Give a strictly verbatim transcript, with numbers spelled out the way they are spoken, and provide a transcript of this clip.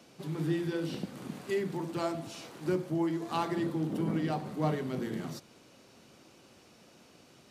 Medidas importantes de apoio à agricultura e à pecuária madeirense.